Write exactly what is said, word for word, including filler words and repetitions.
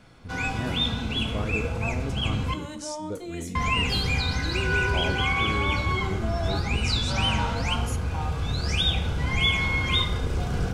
Hence, divided all the conflicts that rage within, all the fears that wouldn't hope that sustain.